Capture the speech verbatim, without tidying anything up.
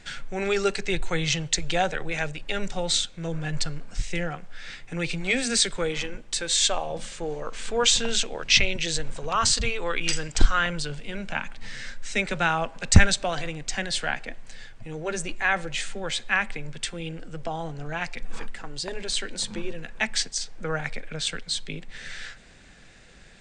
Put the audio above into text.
when we look at the equation together. We have the impulse momentum theorem, and we can use this equation to solve for forces or changes in velocity or even times of impact. Think about a tennis ball hitting a tennis racket. You know, what is the average force acting between the ball and the racket if it comes in at a certain speed and it exits the racket at a certain speed?